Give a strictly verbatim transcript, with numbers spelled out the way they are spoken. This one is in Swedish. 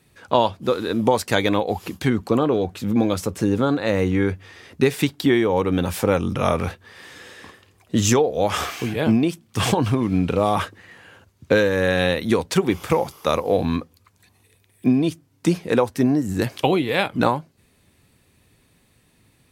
Ja, baskaggarna och pukorna då och många stativen är ju, det fick ju jag och mina föräldrar, ja, oh yeah. nittonhundra, eh, jag tror vi pratar om nittio eller åttionio. Oh yeah. Ja.